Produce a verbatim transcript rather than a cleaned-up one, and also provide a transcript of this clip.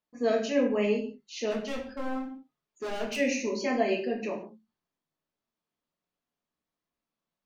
泽蛭为舌蛭科泽蛭属下的一个种。